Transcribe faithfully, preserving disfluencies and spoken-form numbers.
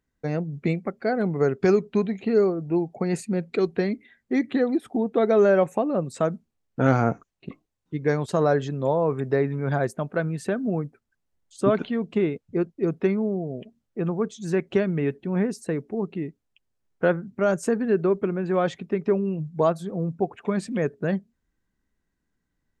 Ganha bem pra caramba, velho. Pelo tudo que eu, do conhecimento que eu tenho e que eu escuto a galera falando, sabe? Aham. Que, que ganha um salário de nove dez mil reais. Então, pra mim, isso é muito. Só Ent- que o quê? Eu, eu tenho. Eu não vou te dizer que é meio, eu tenho um receio. Por quê? Pra, pra ser vendedor, pelo menos eu acho que tem que ter um, base- um pouco de conhecimento, né?